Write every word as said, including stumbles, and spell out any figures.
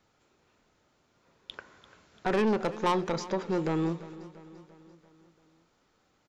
рынок атлант, ростов на дону